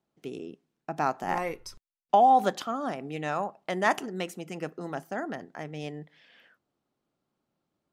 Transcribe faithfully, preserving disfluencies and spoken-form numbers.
be about that right. all the time, you know? And that makes me think of Uma Thurman. I mean,